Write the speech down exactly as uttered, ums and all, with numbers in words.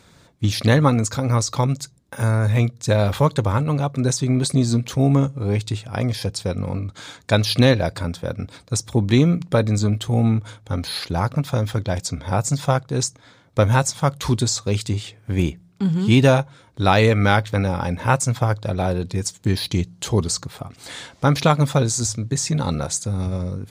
Wie schnell man ins Krankenhaus kommt, äh, hängt der Erfolg der Behandlung ab und deswegen müssen die Symptome richtig eingeschätzt werden und ganz schnell erkannt werden. Das Problem bei den Symptomen beim Schlaganfall im Vergleich zum Herzinfarkt ist, beim Herzinfarkt tut es richtig weh. Mhm. Jeder Laie merkt, wenn er einen Herzinfarkt erleidet, jetzt besteht Todesgefahr. Beim Schlaganfall ist es ein bisschen anders. Da